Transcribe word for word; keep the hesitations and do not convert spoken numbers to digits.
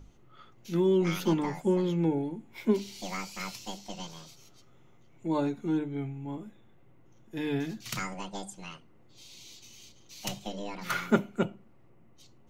Ne oldu sana Kozmo? Sivas affetti beni. Vay garibim vay. Ee? Dalga geçme. Dökülüyorum ben.